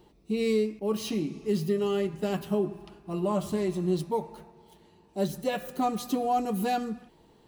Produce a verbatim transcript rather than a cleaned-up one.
he or she is denied that hope. Allah says in His book, as death comes to one of them,